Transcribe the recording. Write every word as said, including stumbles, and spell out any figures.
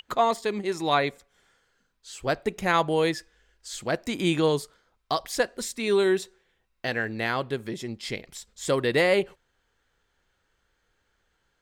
cost him his life. Swept the Cowboys, swept the Eagles, upset the Steelers, and are now division champs. So today,